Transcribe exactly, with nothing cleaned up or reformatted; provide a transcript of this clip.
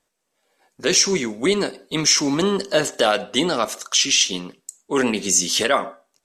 D acu yewwin imcumen ad d-ɛeddin ɣef teqcicin, ur negzi kra.